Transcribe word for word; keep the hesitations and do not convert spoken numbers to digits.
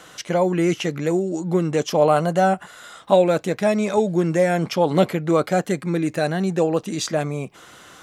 کراو لە یەکێک لەو گوندە چۆڵانەدا هاوڵاتیەکانی ئەو گوندەیان چۆڵ نەکردووە کاتێک ملیتانانی دەوڵەتی ئیسلامی